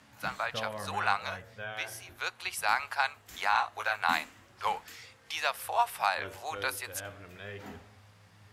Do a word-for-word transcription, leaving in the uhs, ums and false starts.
Staatsanwaltschaft so lange, bis sie wirklich sagen kann, ja oder nein. So, dieser Vorfall, wo das jetzt